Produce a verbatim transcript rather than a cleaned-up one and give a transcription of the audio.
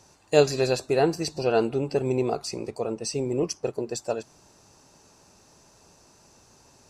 Els i les aspirants disposaran d'un termini màxim de quaranta-cinc minuts per contestar les preguntes.